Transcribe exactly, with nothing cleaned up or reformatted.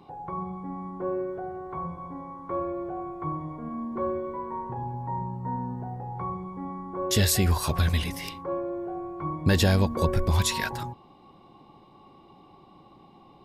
जैसे ही वो खबर मिली थी मैं जाए वक्त पे पहुंच गया था।